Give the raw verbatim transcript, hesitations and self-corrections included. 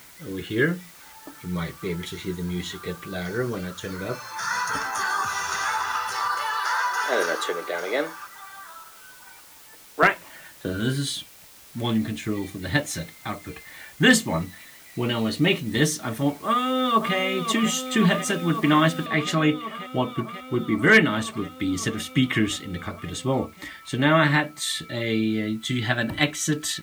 over here. You might be able to see the music get louder when I turn it up. And then I turn it down again. Right, so this is volume control for the headset output. This one, when I was making this, I thought, oh, okay, two, two headsets would be nice, but actually what would, would be very nice would be a set of speakers in the cockpit as well. So now I had a, to have an exit